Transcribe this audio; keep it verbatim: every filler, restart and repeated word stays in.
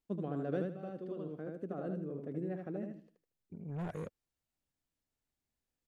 خد معلبات بقى، تقل وحاجات كده، على الاقل نبقى متاكدين ان هي حلال. لا